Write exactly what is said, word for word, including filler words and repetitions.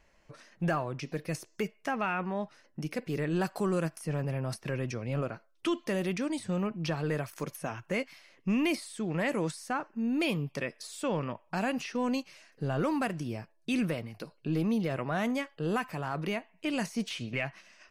da oggi, perché aspettavamo di capire la colorazione delle nostre regioni. Allora, tutte le regioni sono gialle rafforzate, nessuna è rossa, mentre sono arancioni la Lombardia, il Veneto, l'Emilia-Romagna, la Calabria e la Sicilia.